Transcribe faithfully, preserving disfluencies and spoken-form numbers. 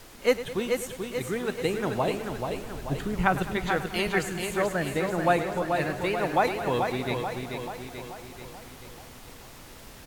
It tweets, tweets agree with Dana White. Dana White. The tweet has a picture of Anderson Silva and Dana White and a Dana White quote reading.